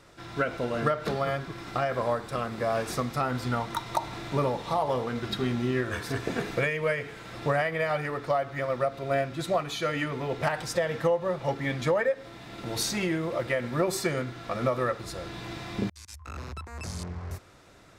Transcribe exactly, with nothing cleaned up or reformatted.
rep the land. Rep the land. I have a hard time, guys. Sometimes, you know, a little hollow in between the ears. But anyway, we're hanging out here with Clyde Peel at Rep the Land. Just wanted to show you a little Pakistani Cobra. Hope you enjoyed it. We'll see you again real soon on another episode.